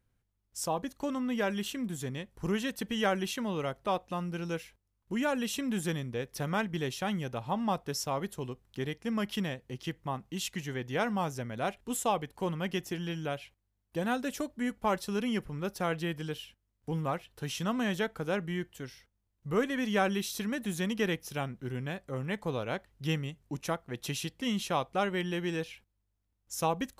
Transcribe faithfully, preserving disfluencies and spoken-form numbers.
Sabit konumlu yerleşim düzeni, proje tipi yerleşim olarak da adlandırılır. Bu yerleşim düzeninde temel bileşen ya da ham madde sabit olup gerekli makine, ekipman, iş gücü ve diğer malzemeler bu sabit konuma getirilirler. Genelde çok büyük parçaların yapımında tercih edilir. Bunlar taşınamayacak kadar büyüktür. Böyle bir yerleştirme düzeni gerektiren ürüne örnek olarak gemi, uçak ve çeşitli inşaatlar verilebilir. Sabit